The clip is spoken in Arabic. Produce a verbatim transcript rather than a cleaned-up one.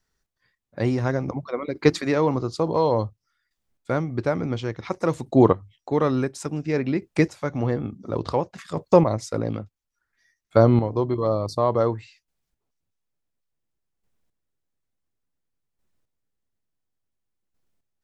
اي حاجه انت ممكن تعملها الكتف دي اول ما تتصاب، اه فاهم، بتعمل مشاكل. حتى لو في الكوره، الكوره اللي بتستخدم فيها رجليك، كتفك مهم، لو اتخبطت في خبطه مع السلامه. فاهم، الموضوع بيبقى صعب قوي.